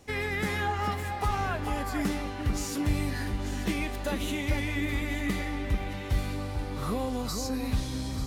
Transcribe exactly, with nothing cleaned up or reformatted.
В пам'яті сміх і птахи, голоси.